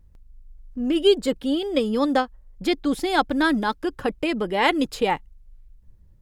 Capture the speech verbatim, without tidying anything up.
मिगी जकीन नेईं होंदा जे तुसें अपना नक्क खट्टे बगैर निच्छेआ ऐ।